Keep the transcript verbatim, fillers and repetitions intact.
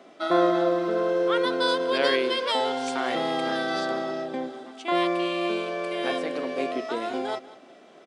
Very kind, kind song. I think it'll make your day.